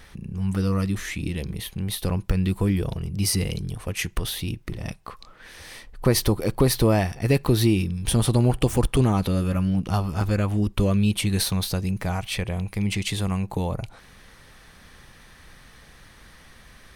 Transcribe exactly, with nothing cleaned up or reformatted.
non vedo l'ora di uscire, mi, mi sto rompendo i coglioni, disegno, faccio il possibile, ecco. Questo, e questo è, ed è così. Sono stato molto fortunato ad aver, amu, aver avuto amici che sono stati in carcere, anche amici che ci sono ancora.